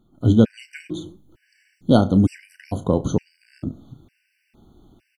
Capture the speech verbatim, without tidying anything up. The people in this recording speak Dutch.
Als je dat doet, ja, dan moet je afkopen.